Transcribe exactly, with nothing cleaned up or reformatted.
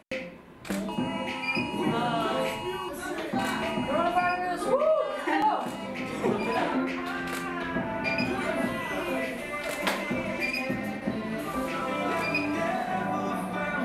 Coronavirus! Woo! Hello!